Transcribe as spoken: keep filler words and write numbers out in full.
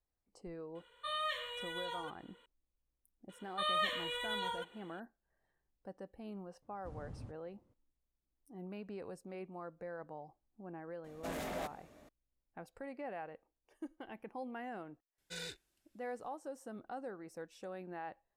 to, to live on. It's not like I hit my son with a hammer, but the pain was far worse, really. And maybe it was made more bearable when I really let it die. I was pretty good at it. I can hold my own. There is also some other research showing that